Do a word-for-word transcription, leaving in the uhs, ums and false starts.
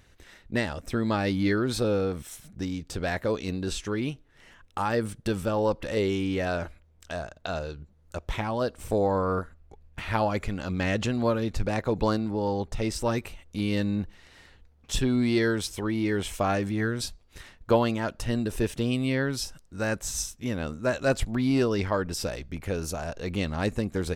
Now, through my years of the tobacco industry, I've developed a, uh, a, a palette for how I can imagine what a tobacco blend will taste like in two years, three years, five years. Going out ten to fifteen years, that's, you know, that that's really hard to say because, I, again, I think there's a